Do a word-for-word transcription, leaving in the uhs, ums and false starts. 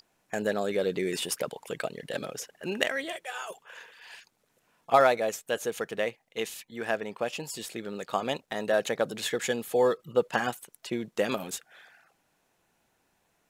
and then all you gotta do is just double click on your demos, and there you go. Alright guys, that's it for today. If you have any questions, just leave them in the comment, and uh, check out the description for the path to demos.